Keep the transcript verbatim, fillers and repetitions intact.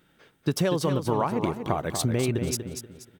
Details on the variety of products made in this